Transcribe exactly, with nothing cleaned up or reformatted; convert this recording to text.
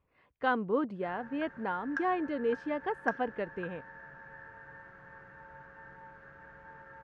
Cambodia, Vietnam یا Indonesia کا سفر کرتے ہیں۔